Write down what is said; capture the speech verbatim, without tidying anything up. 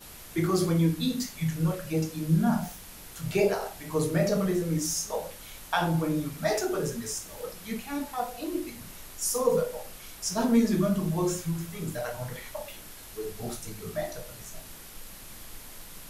Because when you eat, you do not get enough to get up because metabolism is slowed. And when your metabolism is slowed, you can't have anything solvable. So that means you're going to work through things that are going to help you with boosting your metabolism.